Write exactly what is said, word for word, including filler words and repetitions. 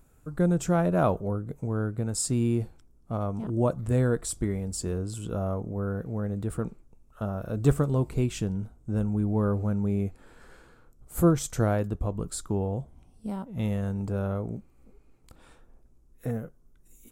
we're going to try it out. We're we're going to see um, yeah. what their experience is. Uh, we're we're in a different uh, a different location than we were when we first tried the public school. Yeah. And uh, uh,